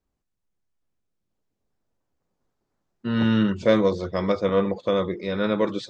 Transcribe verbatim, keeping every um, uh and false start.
امم فاهم قصدك عامة، وانا مقتنع ب... يعني انا برضو